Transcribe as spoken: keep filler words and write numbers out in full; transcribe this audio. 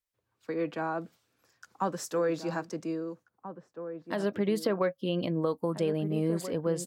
for your job, all the stories you have to do, all the stories. You As a producer do. working in local As daily news, it was